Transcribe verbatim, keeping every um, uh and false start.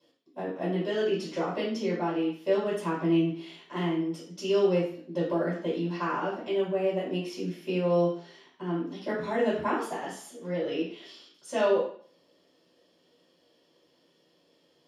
a, an ability to drop into your body, feel what's happening, and deal with the birth that you have in a way that makes you feel um, like you're part of the process, really. So